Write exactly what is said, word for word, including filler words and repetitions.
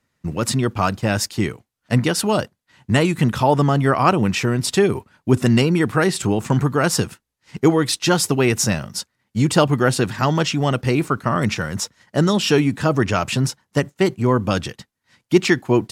what's in your podcast queue. And guess what? Now you can call them on your auto insurance too with the Name Your Price tool from Progressive. It works just the way it sounds. You tell Progressive how much you want to pay for car insurance, and they'll show you coverage options that fit your budget. Get your quote